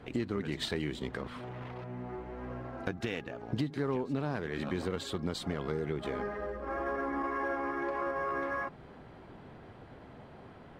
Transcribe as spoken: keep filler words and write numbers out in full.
и других союзников. Гитлеру нравились безрассудно смелые люди.